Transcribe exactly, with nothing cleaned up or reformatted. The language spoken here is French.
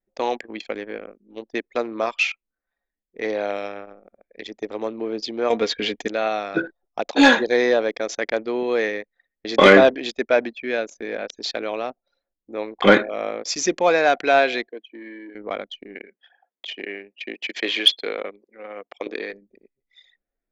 temple où il fallait euh, monter plein de marches. Et, euh, et j'étais vraiment de mauvaise humeur parce que j'étais là à, à transpirer avec un sac à dos et, et j'étais pas, Ouais, hab- j'étais pas habitué à ces, à ces chaleurs-là. Donc, ouais, euh, si c'est pour aller à la plage et que tu, voilà, tu, tu, tu, tu fais juste euh, euh, prendre des,